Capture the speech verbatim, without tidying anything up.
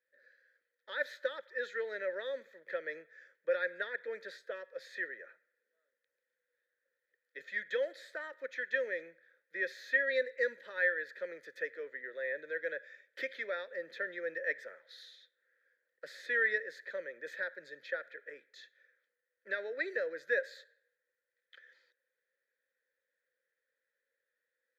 I've stopped Israel and Aram from coming, but I'm not going to stop Assyria. If you don't stop what you're doing, the Assyrian Empire is coming to take over your land, and they're going to kick you out and turn you into exiles. Assyria is coming. This happens in chapter eight. Now, what we know is this.